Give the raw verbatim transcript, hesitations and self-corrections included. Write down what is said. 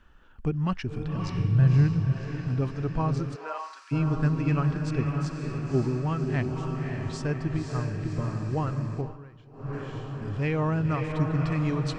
but much of it has been measured, and of the deposits known to be within the United States, over one half are said to be owned by one corporation. They are enough to continue its